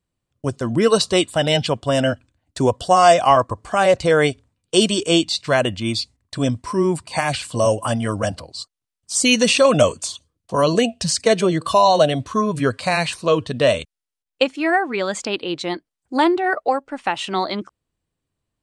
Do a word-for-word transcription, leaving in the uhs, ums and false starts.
with the Real Estate Financial Planner to apply our proprietary eighty-eight strategies to improve cash flow on your rentals. See the show notes for a link to schedule your call and improve your cash flow today. If you're a real estate agent, lender, or professional in